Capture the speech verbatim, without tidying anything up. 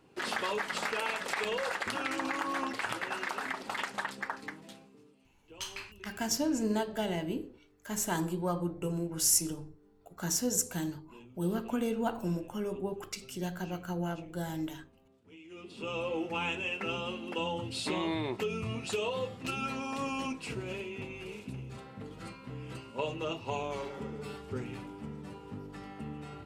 Akasozi Naggalabi kasangibwa Buddo mu Busiro. Ku kasozi kano we wakolerwa omukolo gw'okutikkira Kabaka wa Buganda. On the heartbreak